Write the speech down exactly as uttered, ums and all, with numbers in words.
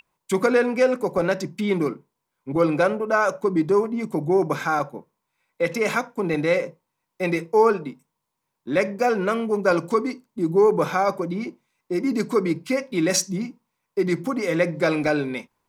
cukalel ngel koko nati piindol ngol ganduɗa koɓi dowɗi ko goobo haako ete hakkunde nde e nde olɗi leggal nangungal koɓi ɗi goobo haako ɗi e ɗiɗi koɓi keɗɗi lesɗi e ɗi puɗi e leggal ngal ne